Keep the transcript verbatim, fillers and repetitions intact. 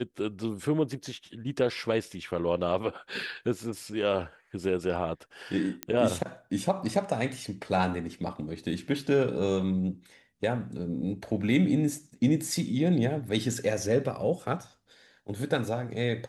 mit äh, so fünfundsiebzig Liter Schweiß, die ich verloren habe. Das ist ja sehr, sehr hart. Ich, Ja, ich habe ich hab da eigentlich einen Plan, den ich machen möchte. Ich möchte ähm, ja, ein Problem inis- initiieren, ja, welches er selber auch hat und würde dann sagen, ey,